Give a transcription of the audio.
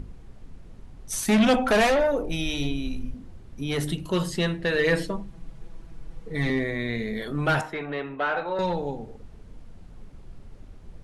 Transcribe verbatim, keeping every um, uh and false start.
Sí lo creo y, y estoy consciente de eso. Eh, más sin embargo,